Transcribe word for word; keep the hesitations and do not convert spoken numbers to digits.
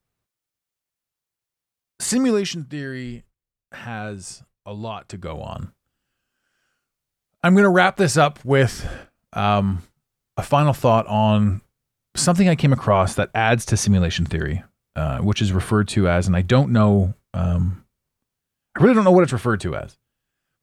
simulation theory has a lot to go on. I'm going to wrap this up with um, a final thought on something I came across that adds to simulation theory, uh, which is referred to as, and I don't know, um, I really don't know what it's referred to as,